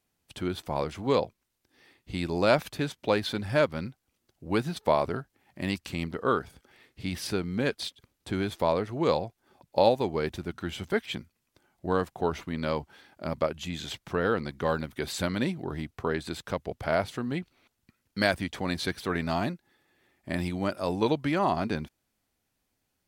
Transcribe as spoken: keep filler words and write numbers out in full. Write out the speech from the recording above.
to his Father's will. He left his place in heaven with his Father, and he came to earth. He submits to his Father's will all the way to the crucifixion, where, of course, we know about Jesus' prayer in the Garden of Gethsemane, where he prays, "This cup will pass from me." Matthew twenty-six thirty-nine, and he went a little beyond and